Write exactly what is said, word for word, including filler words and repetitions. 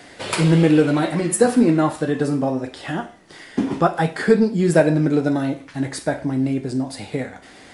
in the middle of the night. I mean, it's definitely enough that it doesn't bother the cat, but I couldn't use that in the middle of the night and expect my neighbors not to hear.